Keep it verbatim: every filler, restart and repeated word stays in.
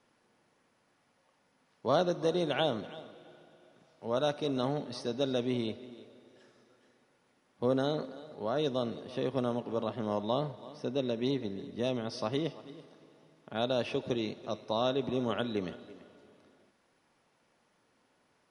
وهذا الدليل عام، ولكنه استدل به هنا، وأيضا شيخنا مقبل رحمه الله استدل به في الجامع الصحيح على شكر الطالب لمعلمه.